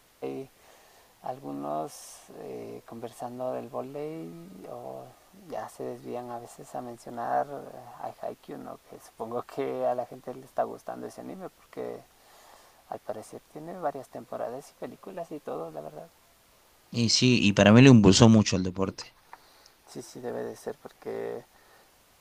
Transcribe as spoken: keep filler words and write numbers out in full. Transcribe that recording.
Hay algunos eh, conversando del vóley o ya se desvían a veces a mencionar a Haikyuu, ¿no? Que supongo que a la gente le está gustando ese anime porque al parecer tiene varias temporadas y películas y todo, la verdad. Y sí, y para mí lo impulsó mucho el deporte. Sí, sí, debe de ser porque